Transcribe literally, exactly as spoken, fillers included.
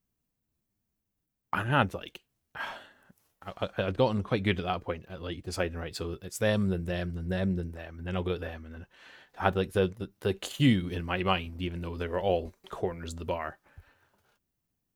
And I had like, I, I'd gotten quite good at that point at like deciding, right, so it's them, then them, then them, then them, and then I'll go to them, and then I had like the, the, the queue in my mind, even though they were all corners of the bar.